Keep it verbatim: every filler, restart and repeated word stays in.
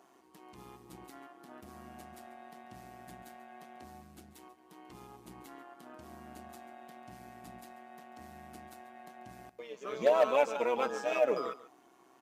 Я вас провоцирую.